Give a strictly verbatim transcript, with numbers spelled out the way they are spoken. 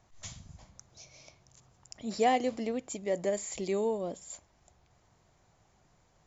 я люблю тебя до слез